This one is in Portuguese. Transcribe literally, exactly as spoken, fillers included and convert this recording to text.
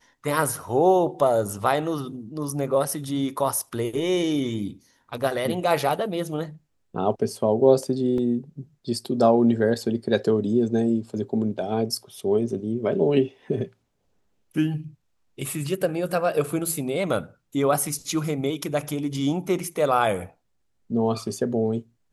Tem as roupas, vai nos, nos negócios de cosplay. A galera é engajada mesmo, né? Ah, o pessoal gosta de, de estudar o universo, ele criar teorias, né? E fazer comunidade, discussões ali, vai longe. Sim. Esses dias também eu tava, eu fui no cinema e eu assisti o remake daquele de Interestelar. Nossa, esse é bom, hein?